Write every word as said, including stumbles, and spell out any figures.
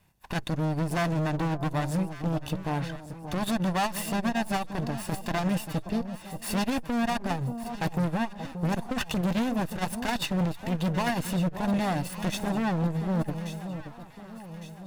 в которую вязали надолго вазы и экипажи. Тот задувал с северо-запада, со стороны степи, свирепый ураган. От него верхушки деревьев раскачивались, пригибаясь и выпрямляясь, точно волны в море.